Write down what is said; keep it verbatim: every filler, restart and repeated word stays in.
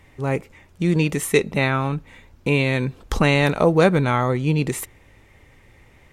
Like you need to sit down and plan a webinar, or you need to